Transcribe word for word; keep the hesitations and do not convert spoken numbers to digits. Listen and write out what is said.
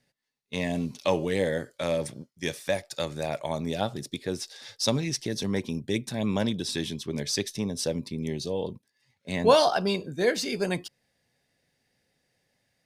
and aware of the effect of that on the athletes, because some of these kids are making big time money decisions when they're sixteen and seventeen years old. And well, I mean, there's even a